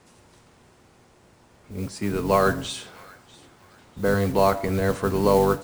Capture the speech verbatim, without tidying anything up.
You can see the large bearing block in there for the lower